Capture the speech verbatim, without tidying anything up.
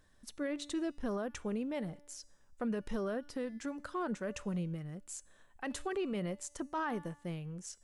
Bridge to the Pillar twenty minutes, from the Pillar to Drumcondra twenty minutes, and twenty minutes to buy the things.